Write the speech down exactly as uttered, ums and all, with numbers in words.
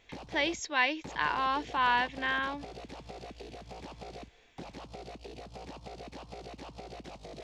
Place weight at R five now.